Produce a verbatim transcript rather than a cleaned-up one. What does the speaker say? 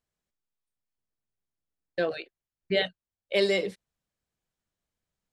Lo voy. Bien. El de